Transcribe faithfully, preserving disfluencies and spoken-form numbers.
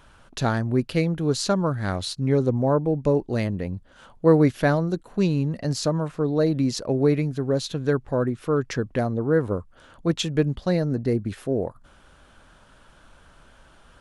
time we came to a summer house near the marble boat landing, where we found the Queen and some of her ladies awaiting the rest of their party for a trip down the river, which had been planned the day before.